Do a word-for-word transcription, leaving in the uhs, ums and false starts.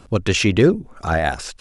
"What does she do?" I asked.